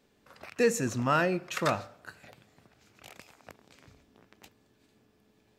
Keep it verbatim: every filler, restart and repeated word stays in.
This is my truck.